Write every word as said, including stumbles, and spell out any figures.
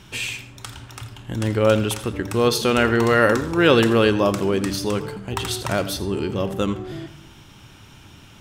And then go ahead and just put your glowstone everywhere. I really, really love the way these look. I just absolutely love them.